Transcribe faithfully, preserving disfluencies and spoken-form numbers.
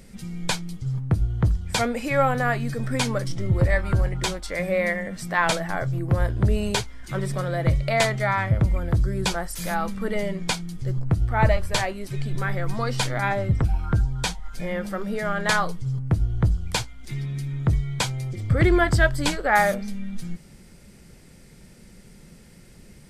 from here on out, you can pretty much do whatever you want to do with your hair, style it however you want. Me, I'm just going to let it air dry. I'm going to grease my scalp, put in the products that I use to keep my hair moisturized. And from here on out, it's pretty much up to you guys.